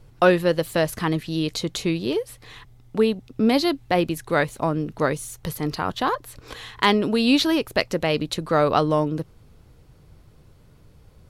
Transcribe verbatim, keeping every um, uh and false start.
over the first kind of year to two years. We measure babies' growth on growth percentile charts, and we usually expect a baby to grow along the